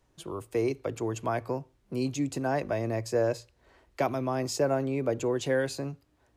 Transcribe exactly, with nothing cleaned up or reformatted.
were Faith by George Michael, Need You Tonight by N X S, Got My Mind Set on You by George Harrison,